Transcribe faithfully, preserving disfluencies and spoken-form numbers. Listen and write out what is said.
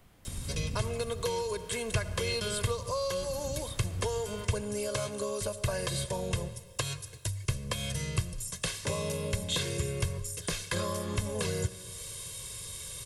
I'm gonna go with dreams like rivers flow. Whoa, when the alarm goes off, I just won't know. Won't you come with